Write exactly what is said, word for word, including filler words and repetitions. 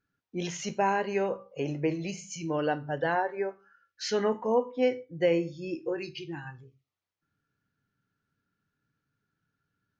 Il sipario e il bellissimo lampadario sono copie degli originali.